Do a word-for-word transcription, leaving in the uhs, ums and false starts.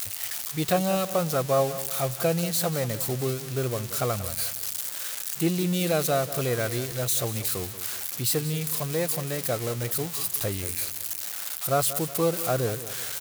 बिथाङा पान्जाबाव आफगानि सामलायनायखौबो लोरबां खालामो। दिल्लीनि राजा फोलेरारि राजथावनिखौ बिसोरनि खनले खनले गाग्लोबनायखौ होबथायो। राजपुतफोर आरो